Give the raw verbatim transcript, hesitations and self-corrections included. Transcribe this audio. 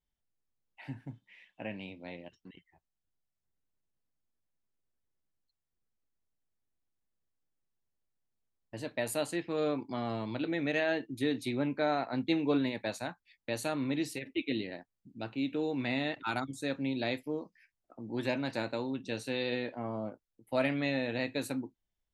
अरे नहीं भाई, ऐसा नहीं है। वैसे पैसा सिर्फ अ, मतलब मैं मेरा जो जीवन का अंतिम गोल नहीं है पैसा। पैसा मेरी सेफ्टी के लिए है। बाकी तो मैं आराम से अपनी लाइफ गुजारना चाहता हूँ, जैसे फॉरेन में रहकर सब